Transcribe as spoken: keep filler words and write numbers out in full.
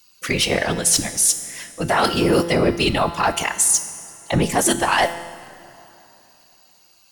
appreciate our listeners. Without you, there would be no podcast. And because of that,